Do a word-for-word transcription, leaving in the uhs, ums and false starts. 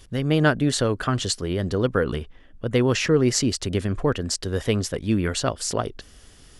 They may not do so consciously and deliberately, but they will surely cease to give importance to the things that you yourself slight.